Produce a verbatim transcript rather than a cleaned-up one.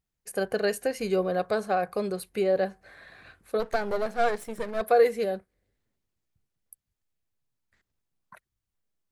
extraterrestres y yo me la pasaba con dos piedras frotándolas a ver si se me aparecían.